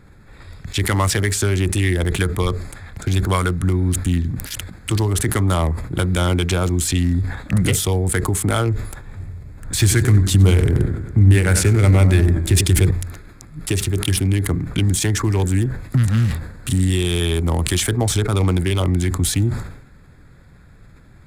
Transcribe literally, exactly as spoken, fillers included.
J'ai commencé avec ça, j'ai été avec le pop, j'ai découvert le blues, puis je suis toujours resté comme dans, là-dedans, le jazz aussi, okay. le soul. Fait qu'au final, c'est ça comme qui me m'y racine vraiment de qu'est-ce qui a fait, qu'est-ce qui a fait que je suis devenu comme le musicien que je suis aujourd'hui. Mm-hmm. Puis euh, donc, j'ai fait mon cégep à Drummondville en musique aussi.